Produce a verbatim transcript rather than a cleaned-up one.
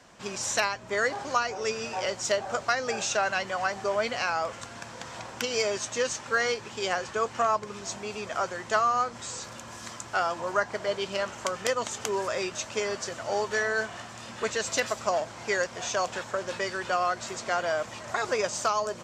He sat very politely and said, put my leash on, I know I'm going out. He is just great. He has no problems meeting other dogs. Uh, we're recommending him for middle school age kids and older, which is typical here at the shelter for the bigger dogs. He's got a probably a solid